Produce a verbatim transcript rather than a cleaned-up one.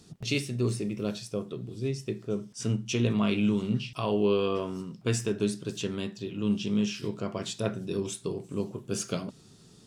Ce este deosebit la aceste autobuze este că sunt cele mai lungi, au uh, peste doisprezece metri lungime și o capacitate de o sută opt locuri pe scaun.